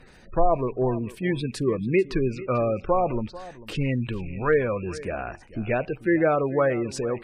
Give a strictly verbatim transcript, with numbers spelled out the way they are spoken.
problem or refusing to admit to his uh, problems can derail this guy. He got to figure out a way and say,